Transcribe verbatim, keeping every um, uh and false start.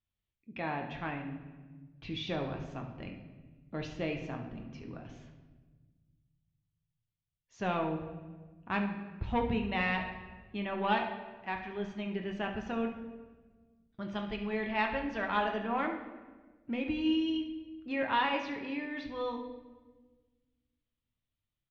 God trying to show us something or say something to us. So I'm hoping that, you know what, after listening to this episode, when something weird happens or out of the norm, maybe your eyes or ears will